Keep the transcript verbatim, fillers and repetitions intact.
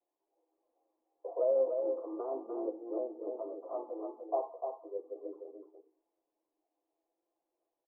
Pledge and command you from the company up to the division.